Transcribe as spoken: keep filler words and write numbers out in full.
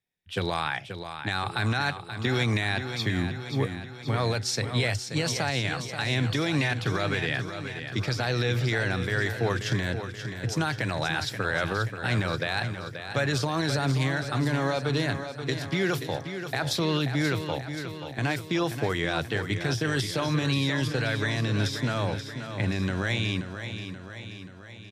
July. July. Now, July. I'm not now, doing I'm not that doing to, that to, well, well, let's say, well, yes, say, yes, yes, I am. Yes, I am doing that to rub it in because I live here and I'm very fortunate. It's not going to last forever. I know that. But as long as I'm here, I'm going to rub it in. It's beautiful. Absolutely beautiful. And I feel for you out there because there were so many years that I ran in the snow and in the rain.